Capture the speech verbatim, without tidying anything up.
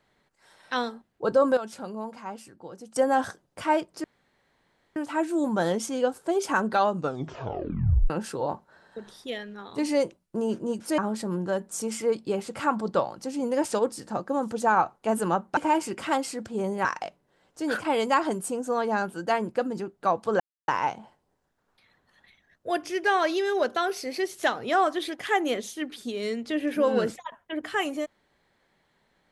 嗯我都没有成功开始过，就真的很开，就就是它入门是一个非常高的门槛，我天呐，就是你你最然后什么的，其实也是看不懂，就是你那个手指头根本不知道该怎么摆。一开始看视频来，就你看人家很轻松的样子，但是你根本就搞不来。我知道，因为我当时是想要就是看点视频，就是说我嗯下就是看一些